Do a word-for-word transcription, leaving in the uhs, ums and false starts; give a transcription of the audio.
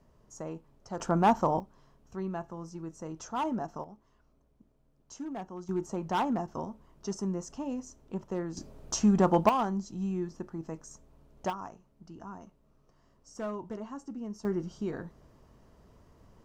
say tetramethyl. Three methyls, you would say trimethyl. Two methyls, you would say dimethyl. Just in this case, if there's two double bonds, you use the prefix di, di. So, but it has to be inserted here.